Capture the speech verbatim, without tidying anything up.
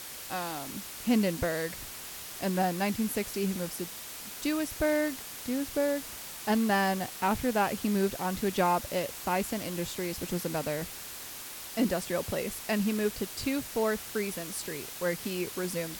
um, Hindenburg. And then nineteen sixty, he moves to Duisburg, Duisburg. And then after that, he moved on to a job at Thyssen Industries, which was another industrial place. And he moved to two four Friesen Street, where he resumed